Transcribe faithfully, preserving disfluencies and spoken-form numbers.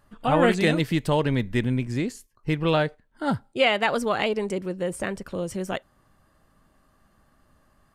I, I reckon if you told him it didn't exist, he'd be like, huh. Yeah, that was what Aiden did with the Santa Claus. He was like,